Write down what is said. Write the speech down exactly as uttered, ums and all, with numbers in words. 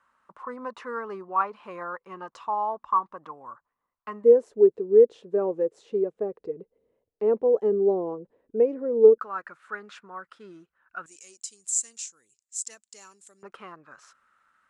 prematurely white hair in a tall pompadour, and this with the rich velvets she affected, ample and long, made her look like a French marquise of the eighteenth century, stepped down from the canvas.